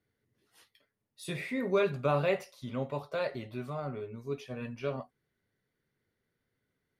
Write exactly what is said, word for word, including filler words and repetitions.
Ce fut Wade Barrett qui l'emporta et devint le nouveau challenger.